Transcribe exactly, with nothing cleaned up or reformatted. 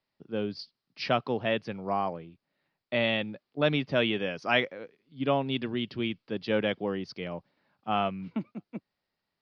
those chuckleheads in Raleigh. And let me tell you this, I you don't need to retweet the Joe Deck worry scale. Um,